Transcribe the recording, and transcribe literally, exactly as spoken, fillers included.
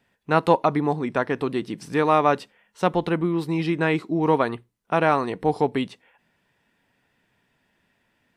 Na to, aby mohli takéto deti vzdelávať, sa potrebujú znížiť na ich úroveň a reálne pochopiť,